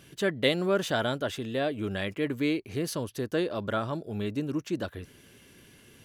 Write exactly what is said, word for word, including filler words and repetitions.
गोंयच्या डेन्व्हर शारांत आशिल्ल्या युनायटेड वे हे संस्थेंतय अब्राहम उमेदीन रूची दाखयता.